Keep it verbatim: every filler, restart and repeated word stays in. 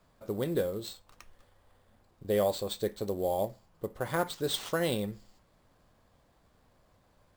The windows, they also stick to the wall, but perhaps this frame